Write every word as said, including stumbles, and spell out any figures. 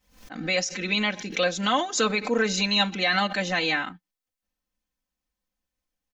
Bé escrivint articles nous o bé corregint i ampliant el que ja hi ha.